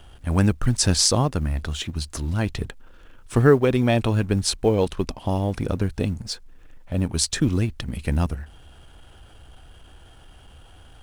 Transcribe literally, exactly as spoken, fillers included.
And when the princess saw the mantle she was delighted, for her wedding mantle had been spoilt with all the other things, and it was too late to make another.